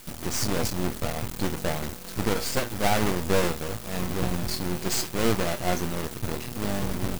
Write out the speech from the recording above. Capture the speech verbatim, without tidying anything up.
the C S V file, do the following. So we go to set value of variable, and we're going to display that as a notification. Then we